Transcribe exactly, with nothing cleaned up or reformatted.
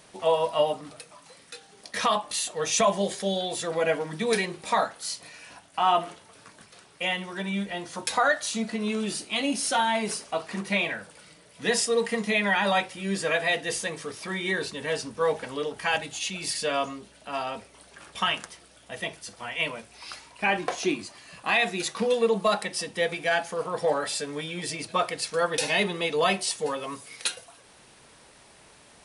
uh, um, cups or shovelfuls or whatever. We do it in parts. Um, and we're going to use, and for parts you can use any size of container. This little container, I like to use it. I've had this thing for three years and it hasn't broken. A little cottage cheese um, uh, pint. I think it's a pint. Anyway, cottage cheese. I have these cool little buckets that Debbie got for her horse, and we use these buckets for everything. I even made lights for them.